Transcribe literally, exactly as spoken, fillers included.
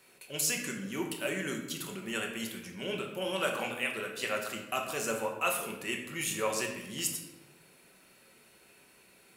On sait que Mihawk a eu le titre de meilleur épéiste du monde pendant la grande ère de la piraterie, après avoir affronté plusieurs épéistes